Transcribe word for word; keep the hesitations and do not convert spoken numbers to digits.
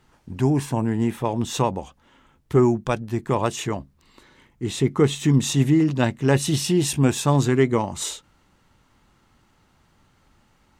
d'où son uniforme sobre, peu ou pas de décoration, et ses costumes civils d'un classicisme sans élégance.